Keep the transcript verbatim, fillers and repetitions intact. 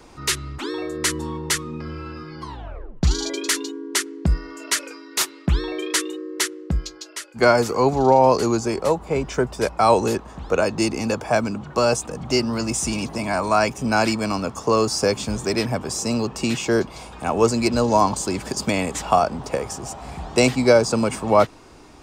Guys, overall it was a okay trip to the outlet, but I did end up having to bust. I didn't really see anything I liked, not even on the clothes sections. They didn't have a single t-shirt, and I wasn't getting a long sleeve because man, it's hot in Texas. Thank you guys so much for watching.